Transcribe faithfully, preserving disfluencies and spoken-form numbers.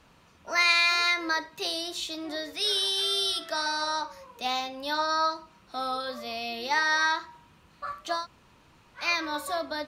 Lamentations of Ezekiel, Daniel, Hosea, John, Amos, Obadiah.